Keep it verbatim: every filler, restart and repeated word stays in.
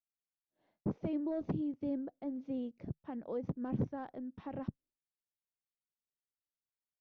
Theimlodd hi ddim yn ddig pan oedd Martha yn parablu.